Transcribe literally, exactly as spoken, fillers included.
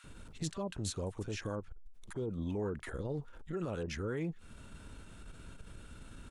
He stopped himself with a sharp, "Good Lord, Carol, you're not a jury."